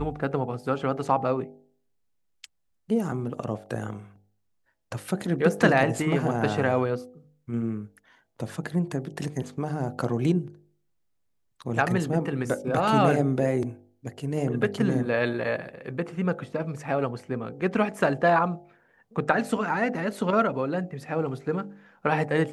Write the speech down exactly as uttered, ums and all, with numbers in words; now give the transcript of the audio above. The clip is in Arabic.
بجد ما بهزرش، الواد ده صعب قوي. ليه يا عم القرف ده يا عم؟ طب فاكر يا البت اسطى اللي كان العيال دي منتشره اسمها؟ قوي يا اسطى. مم. طب فاكر انت البت اللي كان اسمها كارولين؟ ولا يا عم كان اسمها البت ب... المس اه باكينام باين باكينام البت ال... باكينام ال... البت دي ما كنتش عارف مسيحيه ولا مسلمه، جيت رحت سالتها يا عم. كنت عيل صغير عادي، عيل صغيره، بقول لها انت مسيحيه ولا مسلمه؟ راحت قالت